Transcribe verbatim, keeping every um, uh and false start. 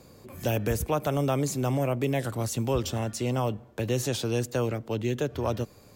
Da je besplatan, onda mislim da mora biti nekakva simbolična cijena od pedeset do šezdeset eura po djetetu, a da